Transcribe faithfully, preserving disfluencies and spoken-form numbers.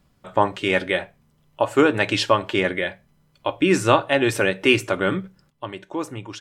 van kérge. A Földnek is van kérge. A pizza először egy tésztagömb, amit kozmikus